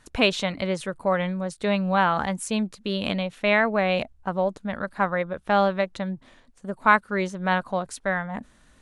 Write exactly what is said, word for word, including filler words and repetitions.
The patient, it is recorded, was doing well and seemed to be in a fair way of ultimate recovery, but fell a victim to the quackeries of medical experiment.